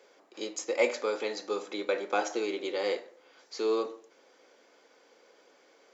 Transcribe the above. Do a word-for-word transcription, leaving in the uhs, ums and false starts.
it's the ex-boyfriend's birthday, but he passed away already, right? So